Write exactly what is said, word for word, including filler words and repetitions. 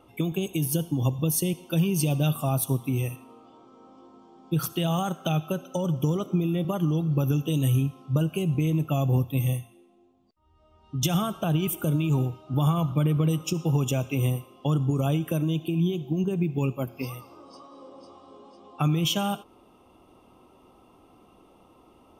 क्योंकि इज़्ज़त मोहब्बत से कहीं ज़्यादा ख़ास होती है। इख्तियार, ताकत और दौलत मिलने पर लोग बदलते नहीं बल्कि बेनकाब होते हैं। जहाँ तारीफ़ करनी हो वहाँ बड़े बड़े चुप हो जाते हैं और बुराई करने के लिए गूंगे भी बोल पड़ते हैं। हमेशा